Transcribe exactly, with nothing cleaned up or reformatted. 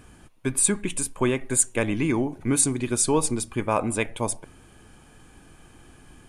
Bezüglich des Projektes Galileo müssen wir die Ressourcen des privaten Sektors